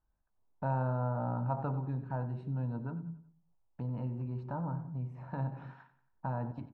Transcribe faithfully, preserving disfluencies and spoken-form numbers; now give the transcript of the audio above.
Ee, hatta bugün kardeşimle oynadım. Beni ezdi geçti ama neyse. Ee,